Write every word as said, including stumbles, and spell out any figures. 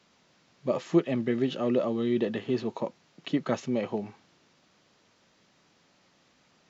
but food and beverage outlets are worried that the haze will keep customers at home